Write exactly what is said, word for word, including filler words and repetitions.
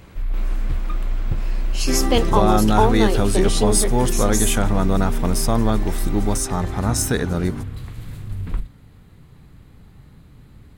با نحوه توزیع پاسپورت برای شهروندان افغانستان و گفتگو با سرپرست اداره بود.